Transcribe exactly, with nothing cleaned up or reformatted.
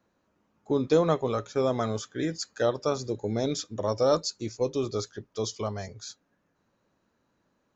Conté una col·lecció de manuscrits, cartes, documents, retrats i fotos d'escriptors flamencs.